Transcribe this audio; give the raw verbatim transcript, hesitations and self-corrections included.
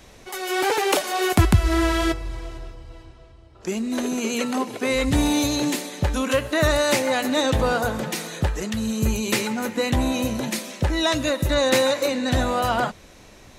Penny no penny, durate aneva. Deni no deni, langate eneva.